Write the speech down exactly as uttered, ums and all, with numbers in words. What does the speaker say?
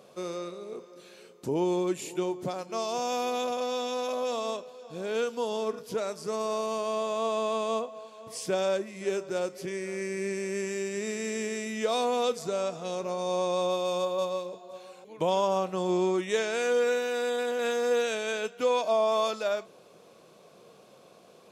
پشت و پناه مرتضی سیدتی یا زهرا بانوی دو عالم